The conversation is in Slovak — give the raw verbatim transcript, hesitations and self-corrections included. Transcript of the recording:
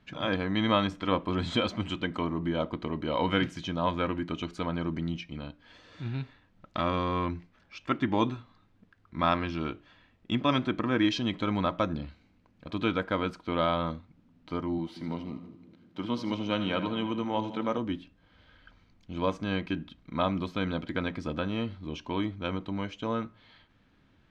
Aj, hej, minimálne si treba pozrieť, aspoň čo ten kód robí a ako to robí a overiť si, či naozaj robí to, čo chcem a nerobí nič iné. Mm-hmm. Uh, štvrtý bod máme, že implementuje prvé riešenie, ktoré mu napadne. A toto je taká vec, ktorá, ktorú, si možno, ktorú som si možno že ani ja dlho neuvedomoval, že treba robiť. Že vlastne, keď mám, dostanem napríklad nejaké zadanie zo školy, dajme tomu ešte len,